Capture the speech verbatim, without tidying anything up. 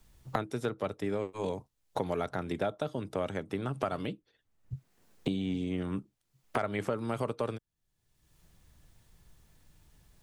antes del partido como la candidata junto a Argentina para mí. Y para mí fue el mejor torneo